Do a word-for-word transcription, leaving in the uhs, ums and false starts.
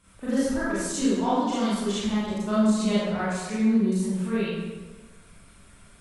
For this purpose, too, all the joints which connect its bones together are extremely loose and free.